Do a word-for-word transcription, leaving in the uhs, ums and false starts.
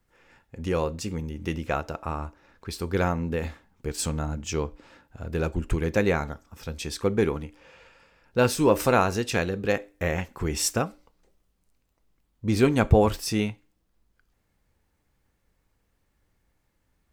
di oggi, quindi dedicata a questo grande personaggio uh, della cultura italiana, a Francesco Alberoni. La sua frase celebre è questa: bisogna porsi